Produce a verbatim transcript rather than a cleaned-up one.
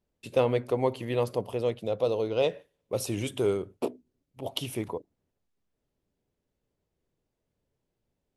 Si t'es un mec comme moi qui vit l'instant présent et qui n'a pas de regrets, bah c'est juste euh, pour kiffer, quoi.